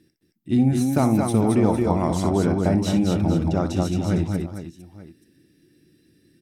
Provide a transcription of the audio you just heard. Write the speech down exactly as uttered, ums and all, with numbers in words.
因上周六黄老师为了单亲儿童教基金会